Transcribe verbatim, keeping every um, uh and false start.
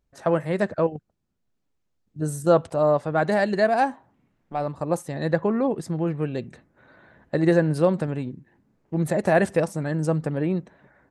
تحول ناحيتك او بالظبط اه. فبعدها قال لي ده بقى، بعد ما خلصت يعني ده كله اسمه بوش بول ليج. قال لي ده زي نظام تمرين. ومن ساعتها عرفت اصلا ايه نظام تمرين.